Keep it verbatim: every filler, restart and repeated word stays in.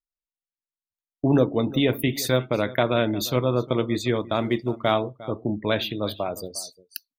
Una quantia fixa per a cada emissora de televisió d'àmbit local que compleixi les bases.